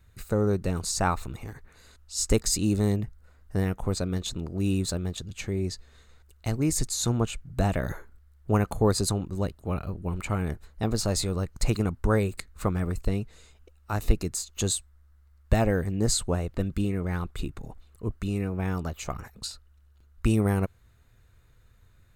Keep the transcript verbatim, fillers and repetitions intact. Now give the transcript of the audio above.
further down south from here. Sticks even, and then of course I mentioned the leaves, I mentioned the trees. At least it's so much better when, of course, it's like what, what I'm trying to emphasize here, like taking a break from everything. I think it's just better in this way than being around people or being around electronics, being around